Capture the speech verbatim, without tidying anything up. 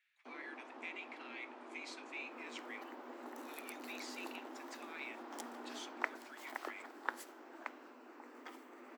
required of any kind vis-a-vis Israel. Will you be seeking to tie in to support for Ukraine?